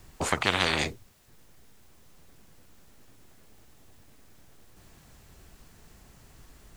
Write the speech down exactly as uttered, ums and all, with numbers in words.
وفاكرها ايه؟